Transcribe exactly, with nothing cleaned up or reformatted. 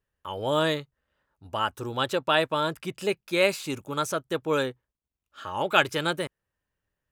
आंवंय! बाथरूमाच्या पायपांत कितले केंस शिरकून आसात तें पळय. हांव काडचें ना तें.